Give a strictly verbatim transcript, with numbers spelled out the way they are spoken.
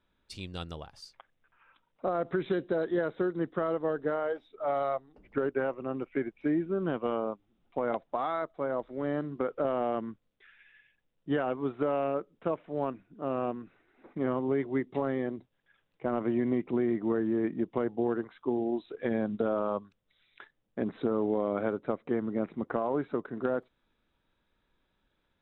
team nonetheless. I appreciate that. Yeah, certainly proud of our guys. Um, it's great to have an undefeated season, have a playoff bye, playoff win. But, um, yeah, it was a tough one. Um, you know, the league we play in, kind of a unique league where you, you play boarding schools. And um, and so uh, had a tough game against McCallie. So congrats.